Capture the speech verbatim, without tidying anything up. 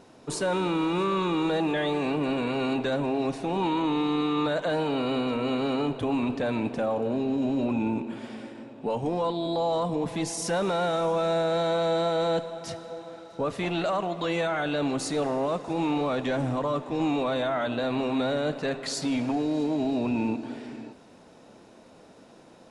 مسمى عنده ثم أنتم تمترون وهو الله في السماوات وفي الأرض يعلم سركم وجهركم ويعلم ما تكسبون